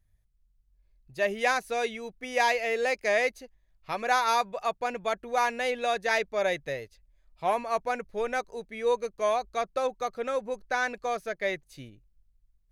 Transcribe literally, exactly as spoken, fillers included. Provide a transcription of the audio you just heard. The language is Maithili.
जहियासँ यूपीआई अयलैक अछि, हमरा आब अपन बटुआ नहि लऽ जाय पड़ैत अछि। हम अपन फोनक उपयोग कऽ कतहु कखनहु भुगतान कऽ सकैत छी।